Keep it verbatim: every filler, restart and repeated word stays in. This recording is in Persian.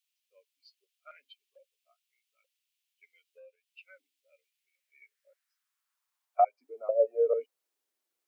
تا بیست و پنج هزار تخمین زد که مقدار کمی برای فیلم‌های ارائه است. ترتیب نهایی ارائه